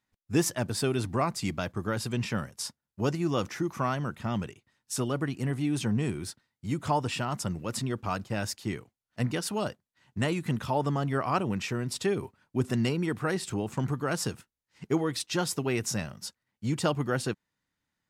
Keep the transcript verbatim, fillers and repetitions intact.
This episode is brought to you by Progressive Insurance. Whether you love true crime or comedy, celebrity interviews or news, you call the shots on what's in your podcast queue. And guess what? Now you can call them on your auto insurance too with the Name Your Price tool from Progressive. It works just the way it sounds. You tell Progressive...